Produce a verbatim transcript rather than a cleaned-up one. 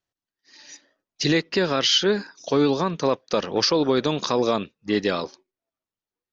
Тилекке каршы коюлган талаптар ошол бойдон калган, — деди ал.